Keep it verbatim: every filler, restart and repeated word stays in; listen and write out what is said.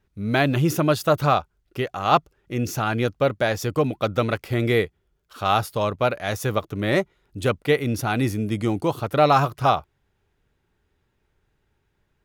میں نہیں سمجھتا تھا کہ آپ انسانیت پر پیسے کو مقدم رکھیں گے، خاص طور پر ایسے وقت میں جب کہ انسانی زندگیوں کو خطرہ لاحق تھا۔